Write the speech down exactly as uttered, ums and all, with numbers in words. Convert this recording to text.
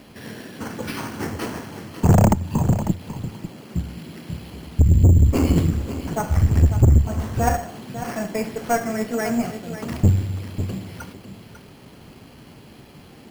Stop, stop, step, step, and face the front and raise your right hand.